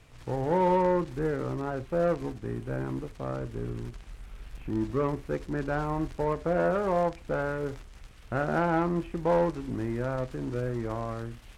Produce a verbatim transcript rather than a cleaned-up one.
Oh dear, and I says, will be damned if I do. She broomsticked me down four pair of stairs, and she bolted me out in the yard.